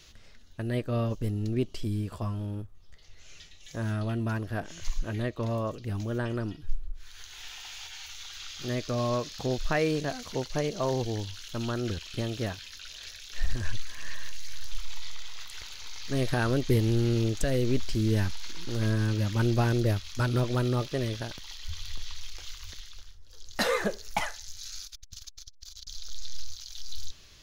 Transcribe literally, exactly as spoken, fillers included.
อันนี้ก็เป็นวิธีของอ่าวันบานค่ะอันนี้ก็เดี๋ยวเมื่อล้างน้ำนี่ก็โคไพ่ค่ะโคไพ่เอาน้ำมันเดือดยังแก่นี่ค่ะมันเป็นใจวิธีแบบแบบบานๆแบบบานนอกบานนอกที่ไหนครับ